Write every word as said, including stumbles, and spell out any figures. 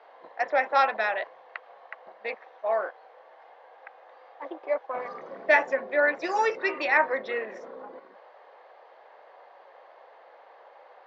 That's what I thought about it. Big fart. I think you're farting. That's a very... You always pick the averages.